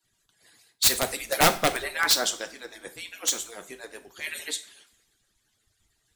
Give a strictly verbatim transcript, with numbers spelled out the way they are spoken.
Se facilitarán papeleras a asociaciones de vecinos, asociaciones de mujeres,